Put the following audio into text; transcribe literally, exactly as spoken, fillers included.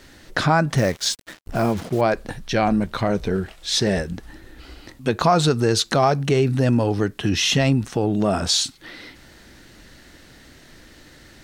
context of what John MacArthur said. Because of this, God gave them over to shameful lust.